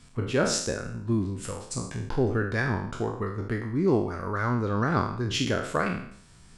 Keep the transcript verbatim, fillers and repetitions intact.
But just then, Lulu felt something pull her down toward where the big wheel went around and around, and she got frightened.